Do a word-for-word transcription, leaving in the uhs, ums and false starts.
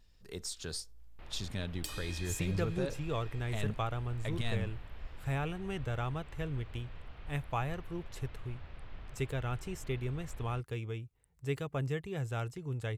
it's just she's gonna do crazier things with it. C W G organizer पारा मंजूर थियल ख़यालन में दरामद थियल मिटी ऐं फायर प्रूफ छित हुई जेका रांची स्टेडियम में इस्तेमाल कई वई जेका पंजटीह हज़ार जी गुंजाइश